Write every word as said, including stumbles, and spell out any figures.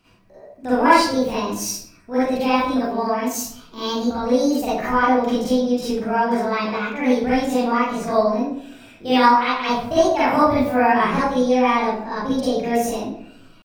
the rush defense with the drafting of Lawrence, and he believes that Carter will continue to grow as a linebacker. He brings in Marcus Golden. You know, I, I think they're hoping for a healthy year out of uh, P J Goodson.